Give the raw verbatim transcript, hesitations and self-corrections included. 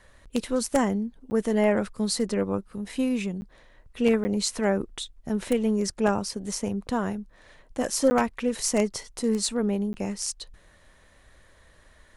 It was then, with an air of considerable confusion, clearing his throat and filling his glass at the same time, that Sir Ratcliffe said to his remaining guest,